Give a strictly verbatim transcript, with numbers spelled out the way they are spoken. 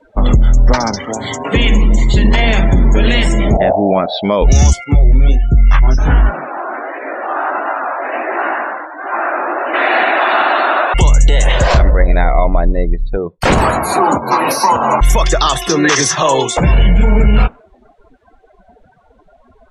Prada, Fendi, Chanel, Balenciaga. And who wants smoke? Who wants smoke with me? Fuck that. I'm bringing out all my niggas too. Fuck the ops, them niggas hoes.